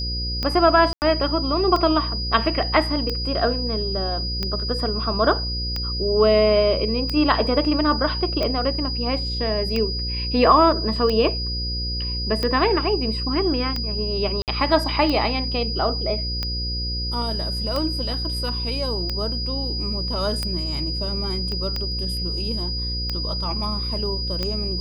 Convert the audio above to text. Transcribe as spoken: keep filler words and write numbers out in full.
بسيبها بقى شويه تاخد لون وبطلعها. على فكره اسهل بكتير قوي من ال- من البطاطس المحمره. وان انتي لا انتي هتاكلي منها براحتك لان اوريدي ما فيهاش آه، زيوت. هي اه نشويات بس تمام عادي مش مهم يعني، هي يعني حاجه صحيه ايا كان في الاول في الاخر. اه لا، في الاول وفي الاخر صحية وبرضو متوازنة، يعني فاهمة انتي برضو بتسلقيها تبقى طعمها حلو وطرية من